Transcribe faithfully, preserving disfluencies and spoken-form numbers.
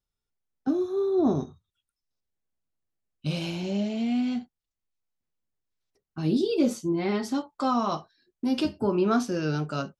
ああ、ええ、あ、いいですね。サッカー、ね、結構見ます。なんか